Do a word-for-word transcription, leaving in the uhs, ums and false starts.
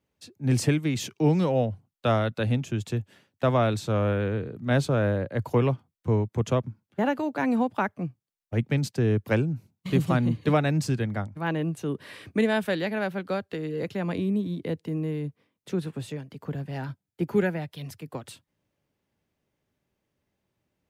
Niels Helvegs unge år, der, der hentydes til, der var altså øh, masser af, af krøller på, på toppen. Ja, der er god gang i hårpragten. Og ikke mindst øh, brillen. Det, er fra en, det var en anden tid dengang. Det var en anden tid. Men i hvert fald, jeg kan da i hvert fald godt øh, erklære mig enig i, at en øh, tur til frisøren, det kunne da være, det kunne da være ganske godt.